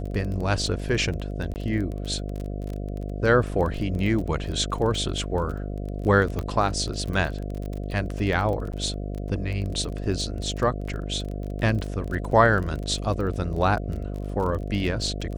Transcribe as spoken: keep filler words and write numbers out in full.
been less efficient than Hugh's. Therefore he knew what his courses were, where the classes met, and the hours, the names of his instructors, and the requirements other than Latin for a B S degree.